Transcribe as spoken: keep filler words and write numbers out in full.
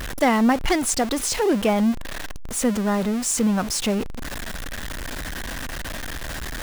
"There, my pen stubbed its toe again," said the writer, sitting up straight.